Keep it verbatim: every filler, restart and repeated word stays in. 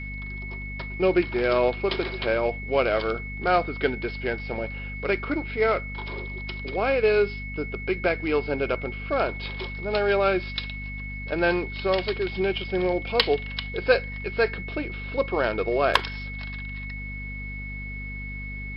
No big deal. Flip its tail. Whatever. Mouth is going to disappear in some way. But I couldn't figure out why it is that the big back wheels ended up in front. And then I realized, and then, so I was like, it's an interesting little puzzle. It's that, it's that complete flip around of the legs.